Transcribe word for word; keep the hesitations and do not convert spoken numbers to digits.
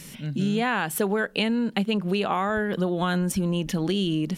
Mm-hmm. Yeah. So we're in, I think we are the ones who need to lead